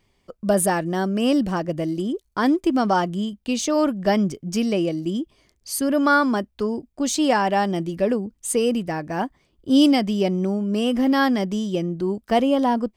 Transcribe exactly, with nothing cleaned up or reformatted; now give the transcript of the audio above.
ಬಜಾರ್‌ನ ಮೇಲ್ಭಾಗದಲ್ಲಿ, ಅಂತಿಮವಾಗಿ ಕಿಶೋರ್ ಗಂಜ್ ಜಿಲ್ಲೆಯಲ್ಲಿ ಸುರಮಾ ಮತ್ತು ಕುಶಿಯಾರಾ ನದಿಗಳು ಸೇರಿದಾಗ ಈ ನದಿಯನ್ನು ಮೇಘನಾ ನದಿ ಎಂದು ಕರೆಯಲಾಗುತ್ತದೆ.